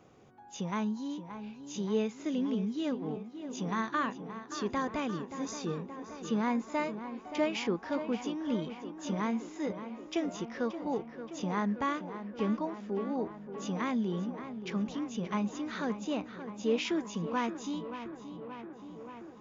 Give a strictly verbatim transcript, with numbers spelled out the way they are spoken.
请按一，企业四零零业务，请按二，渠道代理咨询，请按三，专属客户经理，请按四，政企客户，请按八，人工服务，请按零，重听请按星号键，结束请挂机。